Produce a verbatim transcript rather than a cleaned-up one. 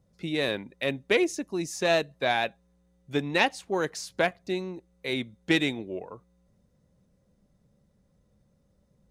P N and basically said that the Nets were expecting a bidding war.